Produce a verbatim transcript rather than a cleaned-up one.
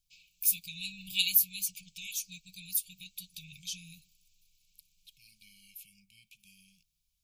qui sont quand même relativement sécuritaires. Je vois pas comment tu pourrais perdre tout ton argent. Tu parles de F N B puis de